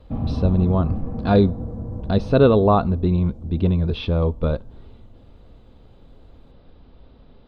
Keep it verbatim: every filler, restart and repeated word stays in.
seventy-one. I I said it a lot in the beginning beginning of the show, but